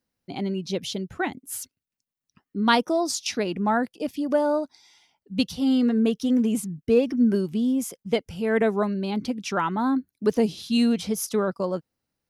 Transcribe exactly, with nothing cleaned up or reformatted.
and an Egyptian prince. Michael's trademark, if you will, became making these big movies that paired a romantic drama with a huge historical event.